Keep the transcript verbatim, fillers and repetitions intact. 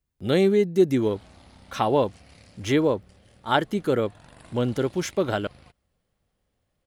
नैवेद्य दिवप, खावप, जेवप, आरती करप, मंत्रपुश्प घालप.